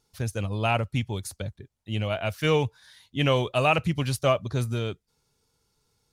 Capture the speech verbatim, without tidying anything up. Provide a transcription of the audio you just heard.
offense than a lot of people expected. You know, I, I feel, you know, a lot of people just thought because the